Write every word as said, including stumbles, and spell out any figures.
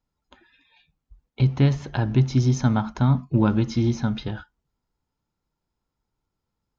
Était-ce à Béthisy-Saint-Martin ou à Béthisy-Saint-Pierre?